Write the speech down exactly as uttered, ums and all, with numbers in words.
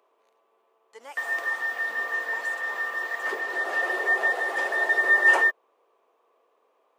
The next